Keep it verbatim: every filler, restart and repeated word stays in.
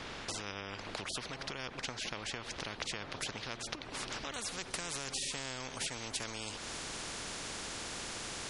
z kursów, na które uczęszczało się w trakcie poprzednich lat studiów oraz wykazać się osiągnięciami